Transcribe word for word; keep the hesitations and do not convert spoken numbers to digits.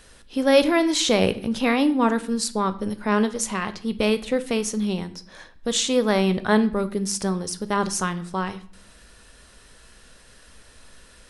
He laid her in the shade, and carrying water from the swamp in the crown of his hat, he bathed her face and hands, but she lay in unbroken stillness without a sign of life.